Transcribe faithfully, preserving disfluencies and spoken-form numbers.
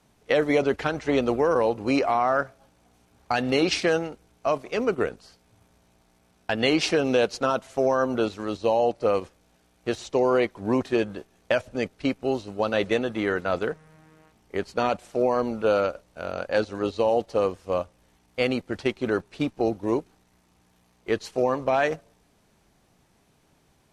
every other country in the world, we are a nation of immigrants. A nation that's not formed as a result of historic, rooted ethnic peoples of one identity or another. It's not formed uh, uh, as a result of uh, any particular people group. It's formed by